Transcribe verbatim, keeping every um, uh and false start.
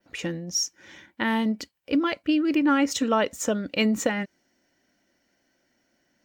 options. And it might be really nice to light some incense